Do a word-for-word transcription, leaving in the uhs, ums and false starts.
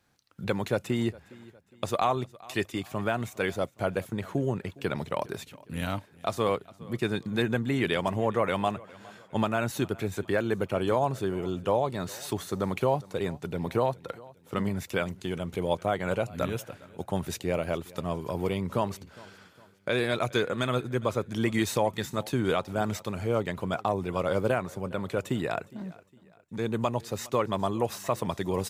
demokrati, alltså all kritik från vänster är ju så här per definition icke-demokratisk. Ja. Alltså, vilket, den blir ju det om man hårdrar det. Om man, om man är en superprincipiell libertarian så är väl dagens socialdemokrater inte demokrater. För de inskränker ju den privata äganderätten och konfiskerar hälften av, av vår inkomst. Att det, men det är bara så att det ligger i sakens natur att vänstern och högern kommer aldrig vara överens om vad demokrati är. Mm. Det, det är bara något så här störigt, men man låtsas som att det går att